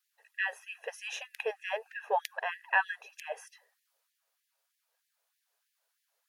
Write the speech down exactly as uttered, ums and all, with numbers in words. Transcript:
as the physician can then perform an allergy test.